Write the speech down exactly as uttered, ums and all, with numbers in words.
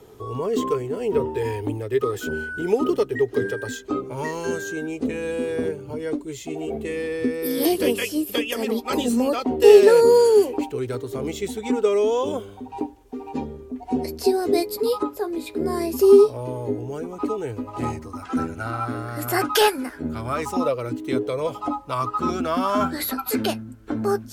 お前しかいないんだって。みんな出たし、妹だってどっか行っちゃったし。あー死にてー、早く死にてー。家で静かにこもってろ。一人だと寂しすぎるだろ。うちは別に寂しくないし。ああ、お前は去年デートだったよな。ふざけんな。かわいそうだから来てやったの。泣くな。嘘つけ。ぼっ